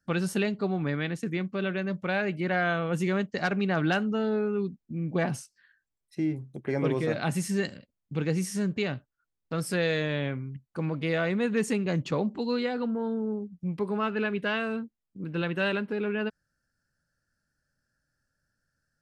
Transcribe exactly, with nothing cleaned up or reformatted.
por eso salían como memes en ese tiempo de la primera temporada, de que era básicamente Armin hablando weas. Sí, explicando porque cosas. Así se, porque así se sentía. Entonces, como que a mí me desenganchó un poco ya, como un poco más de la mitad, de la mitad adelante de la primera temporada.